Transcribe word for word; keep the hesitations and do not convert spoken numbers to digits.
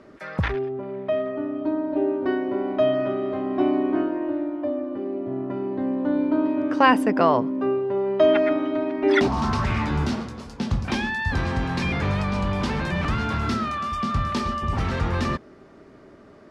Classical.